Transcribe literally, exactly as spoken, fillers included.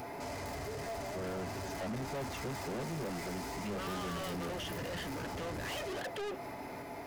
وتستعملي بقى تيشيرت واجب ولا بنبتديها؟ اه بخش في الاخر بقى التوب عادي بقى التوب